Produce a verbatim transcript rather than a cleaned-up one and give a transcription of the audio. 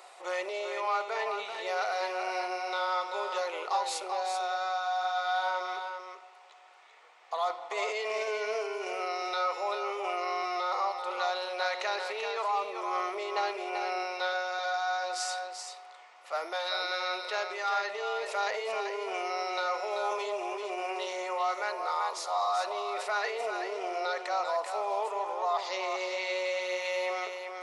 بني وبني أن نعبد الأصنام رب إنهن أضللن كثيرا من الناس فمن تبعني فإنه مني ومن عصاني فإنك غفور رحيم.